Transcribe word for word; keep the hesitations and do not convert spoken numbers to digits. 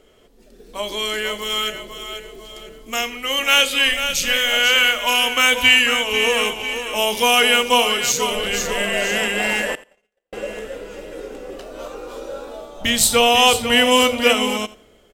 آقای من ممنون از این که آمدی و آقای ما شدی. بیست ساعت میموندم